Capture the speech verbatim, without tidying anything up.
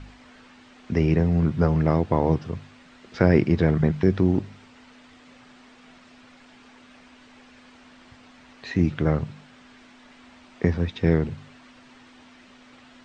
de ir a un, de un lado para otro. O sea, y realmente tú, sí, claro, eso es chévere.